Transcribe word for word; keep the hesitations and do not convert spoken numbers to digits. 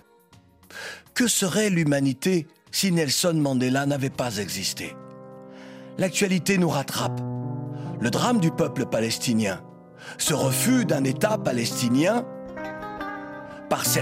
Que serait l'humanité si Nelson Mandela n'avait pas existé? L'actualité nous rattrape. Le drame du peuple palestinien, ce refus d'un État palestinien par